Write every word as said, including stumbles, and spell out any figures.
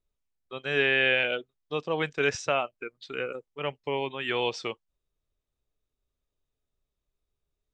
Non è... non lo trovo interessante, cioè, era un po' noioso.